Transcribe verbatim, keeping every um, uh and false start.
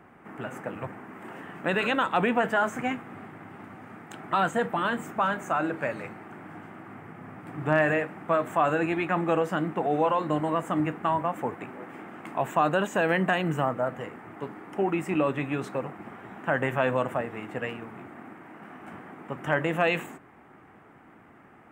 Plus कर लो। मैं देखें ना अभी पचास के आज से पाँच पाँच साल पहले धैर्य फादर की भी कम करो सन, तो ओवरऑल दोनों का सम कितना होगा फोर्टी, और फादर सेवन टाइम ज़्यादा थे तो थोड़ी सी लॉजिक यूज़ करो, थर्टी फाइव और फाइव एज रही होगी, तो थर्टी फाइव